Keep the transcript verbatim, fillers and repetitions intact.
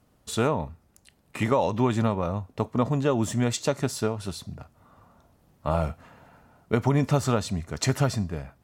어요. 귀가 어두워지나 봐요. 덕분에 혼자 웃으며 시작했어요. 하셨습니다. 아유, 왜 본인 탓을 하십니까? 제 탓인데.